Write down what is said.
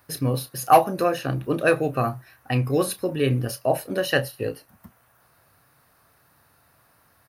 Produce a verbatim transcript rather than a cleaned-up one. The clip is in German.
Rassismus ist auch in Deutschland und Europa ein großes Problem, das oft unterschätzt wird.